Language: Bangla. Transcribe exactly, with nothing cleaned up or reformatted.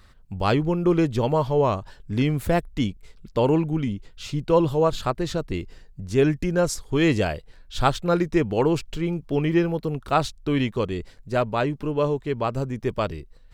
বায়ুমণ্ডলে জমা হওয়া লিম্ফ্যাটিক তরলগুলি শীতল হওয়ার সাথে সাথে জেলটিনাস হয়ে যায়, শ্বাসনালীতে বড় স্ট্রিং পনিরের মতো কাস্ট তৈরি করে, যা বায়ুপ্রবাহকে বাধা দিতে পারে।